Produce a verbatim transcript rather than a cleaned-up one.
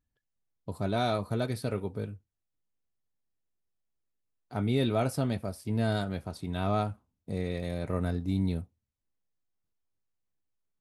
Ojalá, ojalá que se recupere. A mí del Barça me fascina, me fascinaba eh, Ronaldinho.